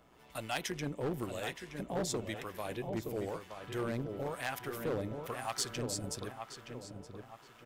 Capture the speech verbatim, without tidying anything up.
A nitrogen overlay a nitrogen can also overlay be provided also before, be provided during, or after filling for oxygen-sensitive.